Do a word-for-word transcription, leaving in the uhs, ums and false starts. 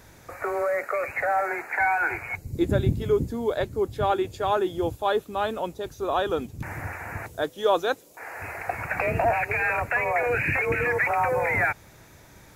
two Echo Charlie Charlie. Italy Kilo two Echo Charlie Charlie, you're five nine on Texel Island. Uh, Q R Z? Tango six Victoria.